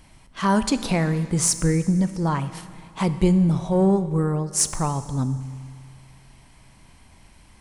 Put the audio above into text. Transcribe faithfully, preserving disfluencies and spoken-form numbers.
How to carry this burden of life had been the whole world's problem.